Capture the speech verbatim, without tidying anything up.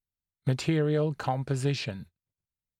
Material composition.